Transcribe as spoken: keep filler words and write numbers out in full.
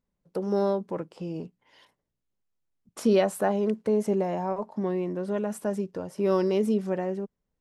cierto modo, porque sí, a esta gente se le ha dejado como viviendo sola estas situaciones y fuera de eso.